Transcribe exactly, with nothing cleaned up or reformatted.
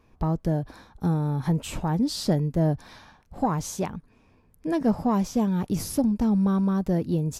包的呃很传神的画像。那个画像啊，一送到妈妈的眼